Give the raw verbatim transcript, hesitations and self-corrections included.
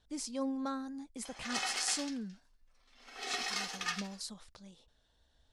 This young man is the Count's son, she added more softly.